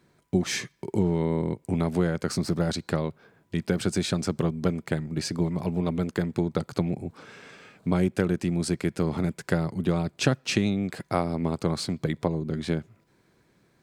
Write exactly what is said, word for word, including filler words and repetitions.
už uh, unavuje, tak jsem si právě říkal, to je přeci šance pro Bandcamp. Když si koupíme album na Bandcampu, tak tomu majiteli té muziky to hnedka udělá cha-ching a má to na svém PayPalu, takže